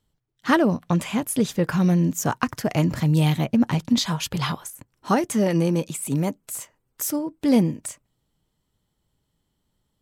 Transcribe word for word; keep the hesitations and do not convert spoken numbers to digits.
Hallo und herzlich willkommen zur aktuellen Premiere im Alten Schauspielhaus. Heute nehme ich Sie mit zu Blind.